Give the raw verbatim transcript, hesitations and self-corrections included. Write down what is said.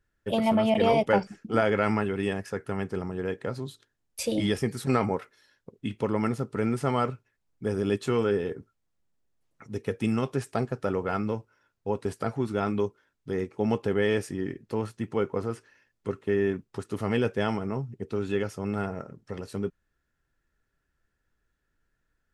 Hay En la personas que mayoría no, de pero casos, ¿no? la gran mayoría, exactamente la mayoría de casos, y Sí, ya sientes un amor. Y por lo menos aprendes a amar desde el hecho de, de que a ti no te están catalogando o te están juzgando de cómo te ves y todo ese tipo de cosas, porque pues tu familia te ama, ¿no? Entonces llegas a una relación de